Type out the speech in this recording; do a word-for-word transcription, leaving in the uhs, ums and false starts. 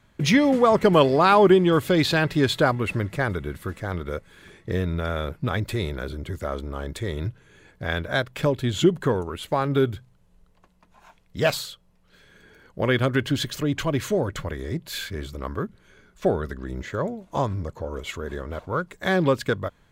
Would you welcome a loud, in-your-face anti-establishment candidate for Canada in uh, nineteen, as in two thousand nineteen? And at Kelty Zubko responded, yes. one eight hundred two six three two four two eight is the number for The Green Show on the Corus Radio Network. And let's get back.